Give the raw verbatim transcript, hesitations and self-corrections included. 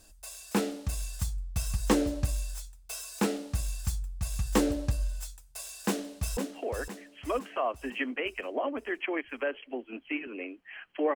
Pork, smoked sausage, and bacon, along with their choice of vegetables and seasoning, for